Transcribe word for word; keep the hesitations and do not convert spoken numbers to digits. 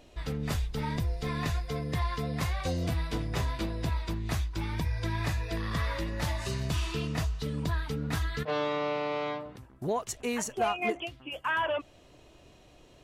What is I that? Mi- get you out of-